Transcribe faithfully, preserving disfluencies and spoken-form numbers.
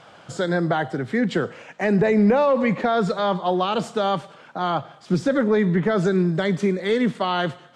send him back to the future. And they know because of a lot of stuff, uh, specifically because in nineteen eighty-five,